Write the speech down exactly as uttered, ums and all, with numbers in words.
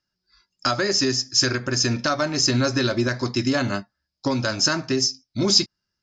A veces se representaban escenas de la vida cotidiana, con danzantes, música